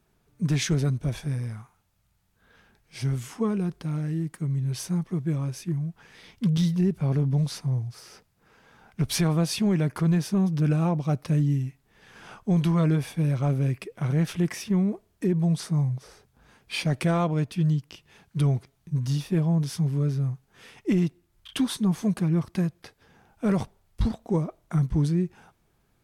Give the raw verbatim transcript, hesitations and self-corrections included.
Des choses à ne pas faire. Je vois la taille comme une simple opération guidée par le bon sens. L'observation et la connaissance de l'arbre à tailler. On doit le faire avec réflexion et bon sens. Chaque arbre est unique, donc différent de son voisin. Et tous n'en font qu'à leur tête. Alors pourquoi imposer